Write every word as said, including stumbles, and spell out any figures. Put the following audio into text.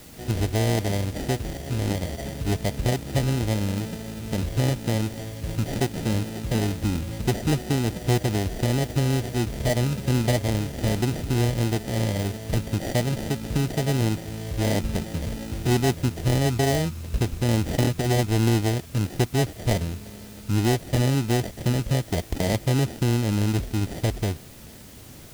is available in six speeds with a type-cutting range from half inch to six inch L E D. This machine is capable of simultaneously cutting and beveling carbon steel and its alloys up to seven sixteenths of an inch wall thickness, able to counterbore, perform sample-edge removal, and chipless cutting. You will find this Pentatech with powerful machine in industries such as